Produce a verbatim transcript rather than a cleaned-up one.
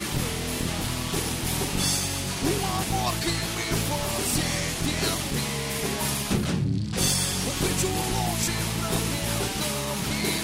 One more give me for sitting here.